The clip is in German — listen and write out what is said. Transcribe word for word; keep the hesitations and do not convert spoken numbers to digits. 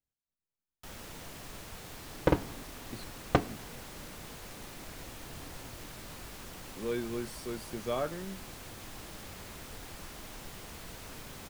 Soll ich es dir sagen?